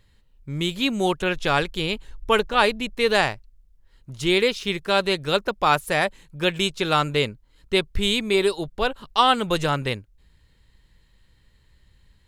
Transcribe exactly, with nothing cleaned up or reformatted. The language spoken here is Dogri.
मिगी मोटर चालकें भड़काई दित्ते दा ऐ जेह्ड़े शिड़का दे गलत पास्सै गड्डी चलांदे न ते फ्ही मेरे उप्पर हार्न बजांदे न।